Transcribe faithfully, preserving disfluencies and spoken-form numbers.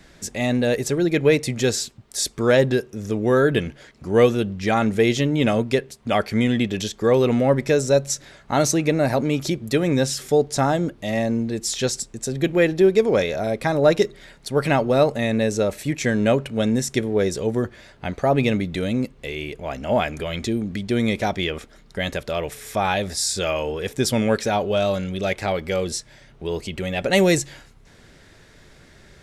And uh, it's a really good way to just spread the word and grow the Johnvasion, you know, get our community to just grow a little more, because that's honestly going to help me keep doing this full time. And it's just, it's a good way to do a giveaway. I kind of like it. It's working out well. And as a future note, when this giveaway is over, I'm probably going to be doing a, well, I know I'm going to be doing a copy of Grand Theft Auto five. So if this one works out well and we like how it goes, we'll keep doing that. But anyways,